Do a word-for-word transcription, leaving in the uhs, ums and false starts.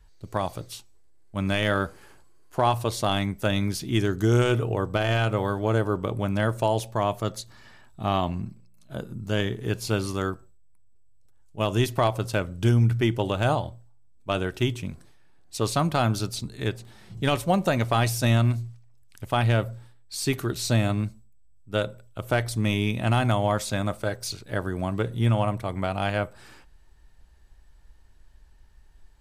the prophets. When they are prophesying things, either good or bad or whatever, but when they're false prophets, um, they it says they're, well, these prophets have doomed people to hell by their teaching. So sometimes it's, it's you know, it's one thing if I sin, if I have secret sin that affects me, and I know our sin affects everyone, but you know what I'm talking about. I have